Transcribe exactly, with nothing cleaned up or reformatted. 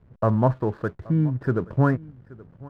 a muscle fatigue to the point